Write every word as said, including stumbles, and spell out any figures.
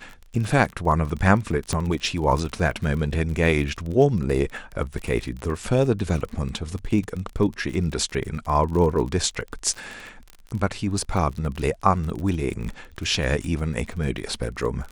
In fact, one of the pamphlets on which he was at that moment engaged warmly advocated the further development of the pig and poultry industry in our rural districts, but he was pardonably unwilling to share even a commodious bedroom